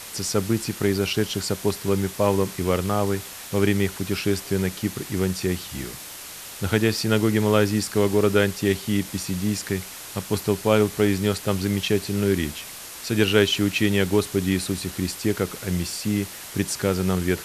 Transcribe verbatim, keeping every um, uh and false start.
Со событий, произошедших с апостолами Павлом и Варнавой во время их путешествия на Кипр и в Антиохию. Находясь в синагоге малоазийского города Антиохии Писидийской, апостол Павел произнес там замечательную речь, содержащую учение о Господе Иисусе Христе как о Мессии, предсказанном в Ветхом